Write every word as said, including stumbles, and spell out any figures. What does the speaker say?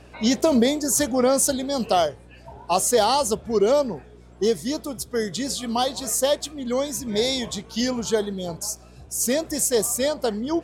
e também de segurança alimentar. A Ceasa, por ano, evita o desperdício de mais de sete milhões e meio de quilos de alimentos, cento e sessenta mil